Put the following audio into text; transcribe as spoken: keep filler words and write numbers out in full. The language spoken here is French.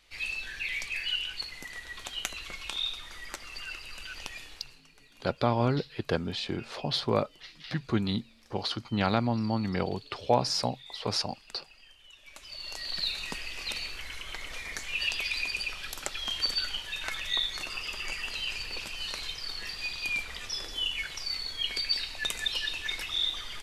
La parole est à Monsieur François Pupponi, pour soutenir l'amendement numéro trois cent soixante.